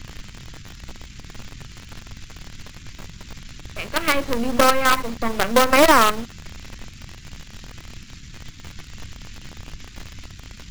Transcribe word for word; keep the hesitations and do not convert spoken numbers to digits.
Bạn có hay thường đi bơi không? Một tuần bạn bơi mấy lần?